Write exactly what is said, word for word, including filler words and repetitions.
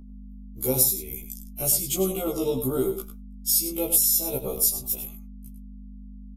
Gussie, as he joined our little group, seemed upset about something.